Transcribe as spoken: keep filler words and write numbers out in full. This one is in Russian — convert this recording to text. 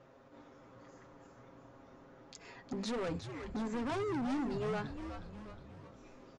джой называй меня мила